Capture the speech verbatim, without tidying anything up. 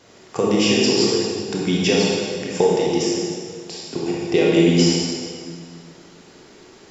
conditions also to be just before they decide to have their babies.